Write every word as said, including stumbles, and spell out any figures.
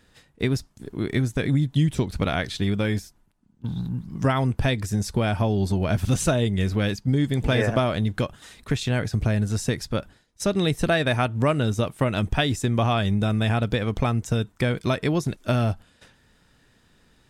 It was it was that you talked about it actually with those round pegs in square holes or whatever the saying is, where it's moving players yeah. about, and you've got Christian Eriksen playing as a six, but suddenly today they had runners up front and pace in behind, and they had a bit of a plan to go. Like it wasn't uh